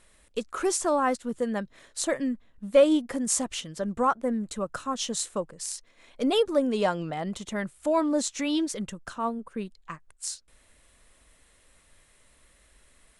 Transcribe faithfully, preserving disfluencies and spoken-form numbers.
It crystallized within them certain vague conceptions and brought them to a cautious focus, enabling the young men to turn formless dreams into concrete acts.